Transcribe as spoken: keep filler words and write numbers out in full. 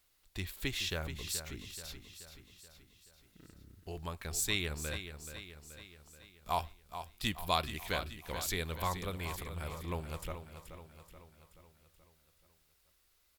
till Fishamble Street. Och man kan se henne ja, typ varje kväll kan man se henne vandra ner för de här långa trapporna.